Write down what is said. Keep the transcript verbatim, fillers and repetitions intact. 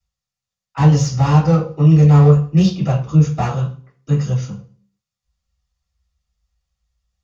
Alles vage, ungenaue, nicht überprüfbare Begriffe.